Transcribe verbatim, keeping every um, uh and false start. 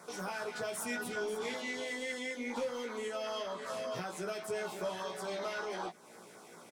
هر کسی تو این دنیا حضرت فاطمه رو